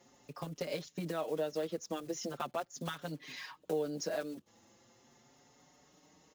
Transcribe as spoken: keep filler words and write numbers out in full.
kommt der echt wieder oder soll ich jetzt mal ein bisschen Rabatz machen? Und ähm,